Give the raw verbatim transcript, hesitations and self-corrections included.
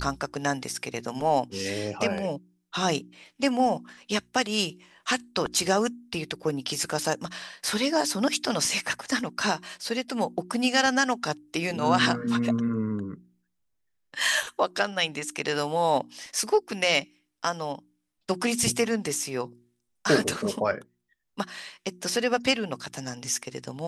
感覚なんですけれども、えー、はい。でも、はい。でも、やっぱり、はっと違うっていうところに気づかさ、まあ、それがその人の性格なのか、それともお国柄なのかっていううのは、ーん。わかんないんですけれども、すごくね、あの、独立してるんですよ。あほうほうほう、の、はい。まあ、えっと、それはペルーの方なんですけれども、